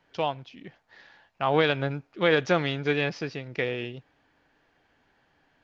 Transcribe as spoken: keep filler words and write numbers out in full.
壮举，然后为了能为了证明这件事情给